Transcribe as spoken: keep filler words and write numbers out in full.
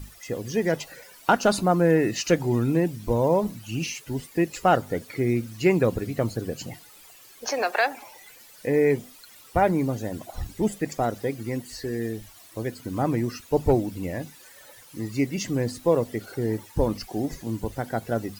się odżywiać. A czas mamy szczególny, bo dziś tłusty czwartek. Dzień dobry, witam serdecznie. Dzień dobry. Pani Marzeno, tłusty czwartek, więc powiedzmy mamy już popołudnie. Zjedliśmy sporo tych pączków, bo taka tradycja